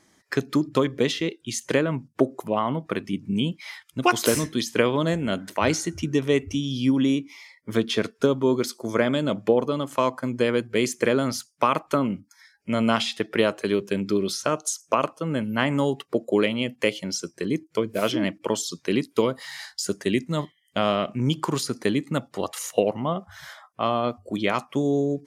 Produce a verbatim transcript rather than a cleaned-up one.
като той беше изстрелян буквално преди дни на What? Последното изстрелване на двадесет и девети юли вечерта българско време на борда на Falcon девет бе изстрелян Spartan на нашите приятели от EnduroSat. Spartan е най-новото поколение техен сателит. Той даже не е просто сателит, той е сателитна, а, микросателитна платформа, а, която